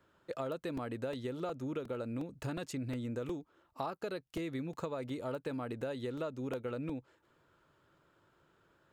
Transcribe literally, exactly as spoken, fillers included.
ಅಳತೆ ಮಾಡಿದ ಎಲ್ಲ ದೂರಗಳನ್ನು ಧನ ಚಿಹ್ನೆಯಿಂದಲೂ ಆಕರಕ್ಕೆ ವಿಮುಖವಾಗಿ ಅಳತೆ ಮಾಡಿದ ಎಲ್ಲ ದೂರಗಳನ್ನು